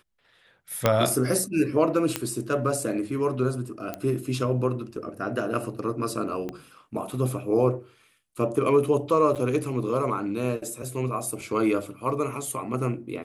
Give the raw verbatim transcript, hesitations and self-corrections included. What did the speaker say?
ف بس بحس ان الحوار ده مش في الستات بس، يعني في برضه ناس بتبقى في في شباب برضه بتبقى بتعدي عليها فترات مثلا، او محطوطه في حوار، فبتبقى متوتره، طريقتها متغيره مع الناس، تحس ان هو متعصب شويه في الحوار ده. انا حاسه عامه يعني